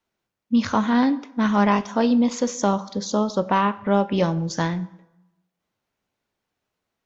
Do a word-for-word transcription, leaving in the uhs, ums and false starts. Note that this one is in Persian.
می‌خواهند مهارت‌هایی مثل ساخت و ساز و برق را بیاموزند.